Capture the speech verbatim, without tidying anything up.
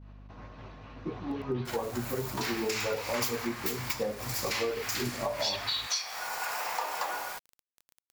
It is impossible to remember all the details that occurred in a hour.